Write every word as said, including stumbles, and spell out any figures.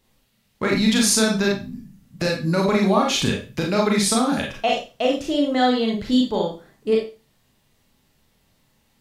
Wait, you just said that that nobody watched it, that nobody saw it. A- eighteen million people. It